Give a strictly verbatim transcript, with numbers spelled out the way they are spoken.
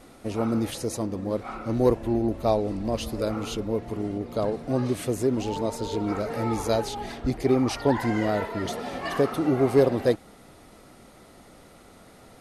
É uma manifestação de amor, amor pelo local onde nós estudamos, amor pelo local onde fazemos as nossas amizades e queremos continuar com isto. Portanto, o Governo tem